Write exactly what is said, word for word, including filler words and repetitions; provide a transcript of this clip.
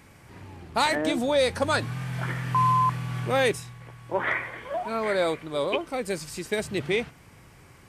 Ah, um, give way, come on. Right. Oh, what are you out and about? Oh, she's first nippy.